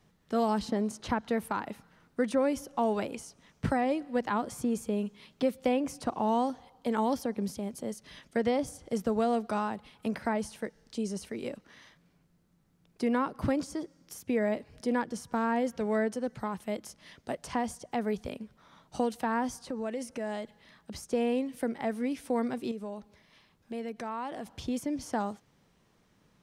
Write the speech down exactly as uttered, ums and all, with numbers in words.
Colossians chapter five. Rejoice always. Pray without ceasing. Give thanks to all in all circumstances, for this is the will of God in Christ for Jesus for you. Do not quench the spirit. Do not despise the words of the prophets, but test everything. Hold fast to what is good. Abstain from every form of evil. May the God of peace himself